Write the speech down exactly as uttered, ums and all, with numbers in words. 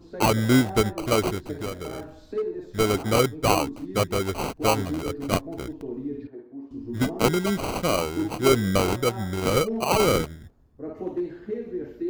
I moved them closer together. There is no doubt that there is strongly attracted. The enemy shows the mode of no iron.